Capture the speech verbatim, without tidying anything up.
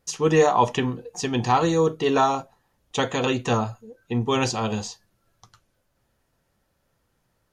wurde er auf dem Cementerio de la Chacarita in Buenos Aires.